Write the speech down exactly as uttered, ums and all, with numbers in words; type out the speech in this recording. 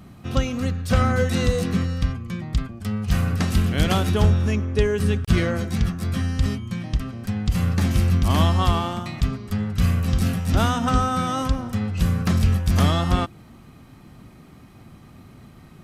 Plain retarded, and I don't think there's a cure. Uh-huh, uh-huh.